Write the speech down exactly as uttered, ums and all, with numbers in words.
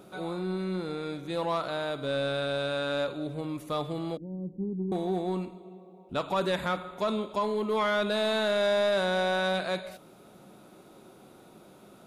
أنذر آباؤهم فهم غافلون لقد حق القول على أكثر